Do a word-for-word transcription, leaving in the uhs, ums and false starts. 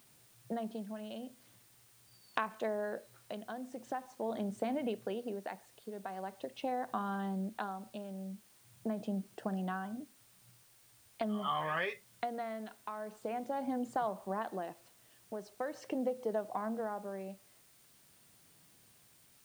nineteen twenty-eight, after an unsuccessful insanity plea, he was executed by electric chair on um, in nineteen twenty-nine. And all right. And then our Santa himself, Ratliff, was first convicted of armed robbery